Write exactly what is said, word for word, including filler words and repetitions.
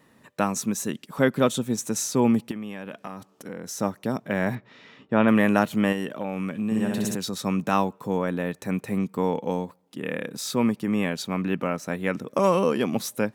dansmusik. Självklart så finns det så mycket mer att uh, söka. Uh, jag har nämligen lärt mig om nya artister såsom Dauko eller Tentenko och uh, så mycket mer, så man blir bara så här helt, åh, jag måste